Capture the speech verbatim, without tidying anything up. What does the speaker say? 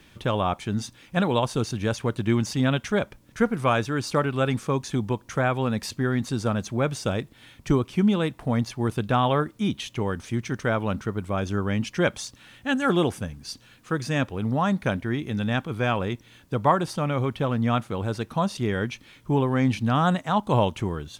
hotel options, and it will also suggest what to do and see on a trip. TripAdvisor has started letting folks who book travel and experiences on its website to accumulate points worth a dollar each toward future travel on TripAdvisor arranged trips. And they're little things. For example, in wine country in the Napa Valley, the Bardessono Hotel in Yountville has a concierge who will arrange non-alcohol tours